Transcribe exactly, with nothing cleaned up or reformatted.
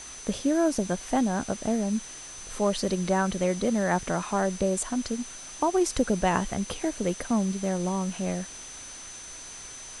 The heroes of the Fena of Erin, before sitting down to their dinner after a hard day's hunting, always took a bath and carefully combed their long hair.